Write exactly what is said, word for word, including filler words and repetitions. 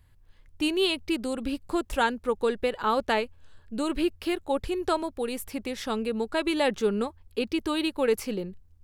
তিনি একটি দুর্ভিক্ষ ত্রাণ প্রকল্পের আওতায় দুর্ভিক্ষের কঠিনতম পরিস্থিতির সঙ্গে মোকাবিলার জন্য এটি তৈরি করেছিলেন।